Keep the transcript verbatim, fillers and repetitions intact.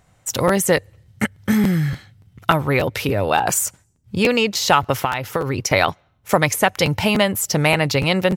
Or is it a real P O S? You need Shopify for retail. From accepting payments to managing inventory